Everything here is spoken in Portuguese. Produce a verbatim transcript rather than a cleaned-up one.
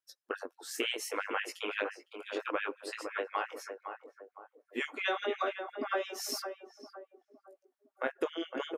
por exemplo, C, C mais mais, quem já, quem já trabalhou com C, C mais mais, viu que é uma linguagem mais, não é tão, não